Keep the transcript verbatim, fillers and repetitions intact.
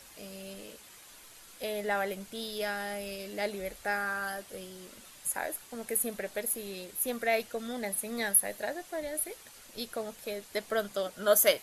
eh, eh, la valentía, eh, la libertad, eh, ¿sabes? Como que siempre persigue, siempre hay como una enseñanza detrás, se podría decir, y como que de pronto, no sé,